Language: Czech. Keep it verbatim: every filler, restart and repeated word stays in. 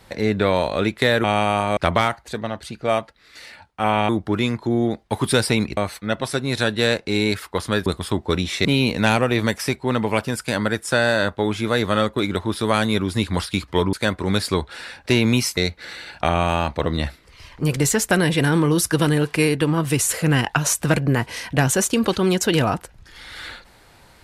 i do likéru a tabák třeba například. A pudinku ochutuje se jim v neposlední řadě i v kosmetiku, jako jsou kolíši. Národy v Mexiku nebo v Latinské Americe používají vanilku i k dochuzování různých mořských plodů v průmyslu. Ty místy a podobně. Někdy se stane, že nám lusk vanilky doma vyschne a stvrdne. Dá se s tím potom něco dělat?